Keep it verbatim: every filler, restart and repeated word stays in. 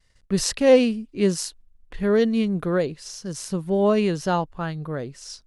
Biscay is Pyrenean grace, as Savoy is Alpine grace.